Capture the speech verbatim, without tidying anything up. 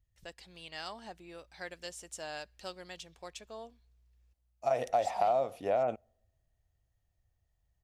the Camino. Have you heard of this? It's a pilgrimage in Portugal. I I have, yeah.